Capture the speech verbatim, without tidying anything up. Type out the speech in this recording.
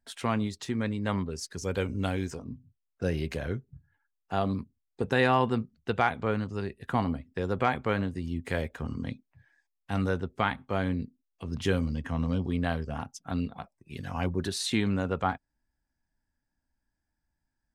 to try and use too many numbers because I don't know them. There you go. Um, but they are the, the backbone of the economy. They're the backbone of the U K economy, and they're the backbone of the German economy. We know that. And, you know, I would assume they're the back.